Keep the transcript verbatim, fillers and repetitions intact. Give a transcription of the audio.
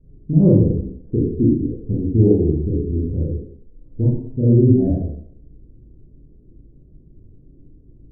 Nowadays, said Celia, when the door was safely closed, what shall we have?